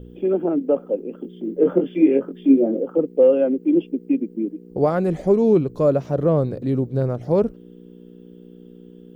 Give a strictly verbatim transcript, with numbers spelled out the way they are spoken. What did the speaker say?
فينا نتدخل آخر شيء آخر شيء آخر شيء يعني آخرتها يعني في مشكلة كتير كبيرة. وعن الحلول قال حران للبنان الحر: